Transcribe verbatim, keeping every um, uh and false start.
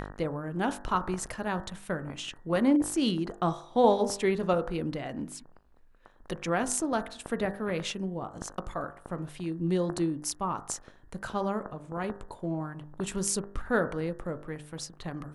There were enough poppies cut out to furnish, when in seed, a whole street of opium dens. The dress selected for decoration was, apart from a few mildewed spots, the color of ripe corn, which was superbly appropriate for September.